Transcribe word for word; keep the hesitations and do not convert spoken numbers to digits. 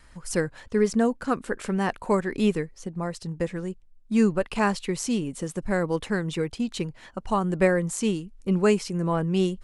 "Oh, sir, there is no comfort from that quarter either," said Marston bitterly. "You but cast your seeds, as the parable terms your teaching, upon the barren sea, in wasting them on me.